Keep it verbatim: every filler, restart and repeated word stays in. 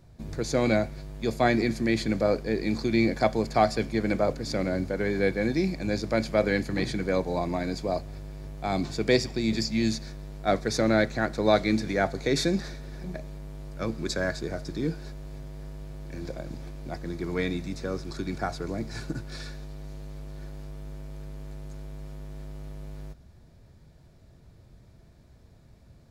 Persona, you'll find information about, including a couple of talks I've given about persona and federated identity, and there's a bunch of other information available online as well. Um, so basically, you just use a persona account to log into the application, oh, which I actually have to do, and I'm not going to give away any details, including password length.